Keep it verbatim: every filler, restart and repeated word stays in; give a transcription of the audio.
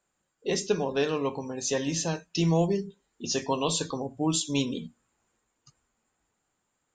Este modelo lo comercializa T-Mobile y se conoce como Pulse Mini.